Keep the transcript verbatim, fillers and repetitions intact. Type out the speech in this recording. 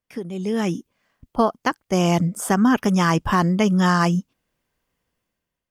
ขึ้นเรื่อยๆเพราะตั๊กแตนสามารถขยายพันธุ์ได้ง่าย